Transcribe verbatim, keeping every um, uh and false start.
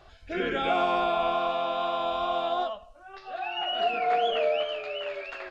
Hurra!